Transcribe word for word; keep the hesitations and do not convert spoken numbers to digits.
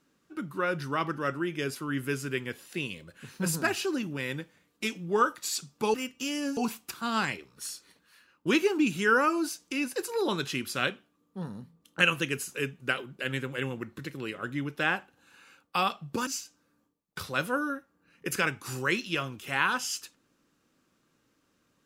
begrudge Robert Rodriguez for revisiting a theme, especially when it works both, it is both times. We Can Be Heroes is, it's a little on the cheap side. Mm. I don't think it's it, that anything anyone would particularly argue with that. Uh, but it's clever. It's got a great young cast.